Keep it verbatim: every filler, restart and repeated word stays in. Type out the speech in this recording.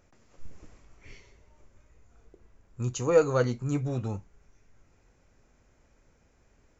ничего я говорить не буду